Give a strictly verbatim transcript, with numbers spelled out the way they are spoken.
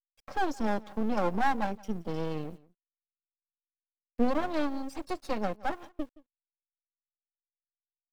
투자해서 돈이 어마어마할 텐데 그러면 셋째째 갈까?